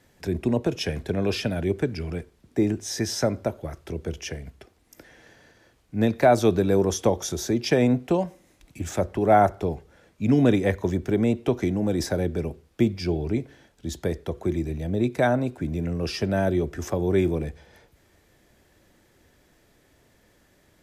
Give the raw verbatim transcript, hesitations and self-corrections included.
trentuno per cento e nello scenario peggiore del sessantaquattro per cento. Nel caso dell'Eurostoxx seicento, il fatturato, i numeri, ecco vi premetto che i numeri sarebbero peggiori rispetto a quelli degli americani, quindi nello scenario più favorevole